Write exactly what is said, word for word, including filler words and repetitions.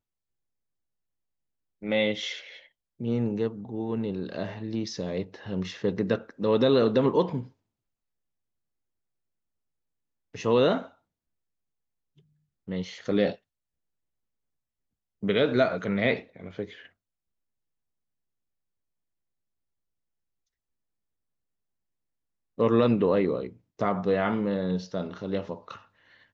ماشي. مين جاب جون الأهلي ساعتها؟ مش فاكر. ده ده هو ده اللي قدام القطن؟ مش هو ده؟ ماشي خليها. بجد لا، كان نهائي أنا فاكر. أورلاندو، أيوه أيوه. طب يا عم استنى خليها أفكر.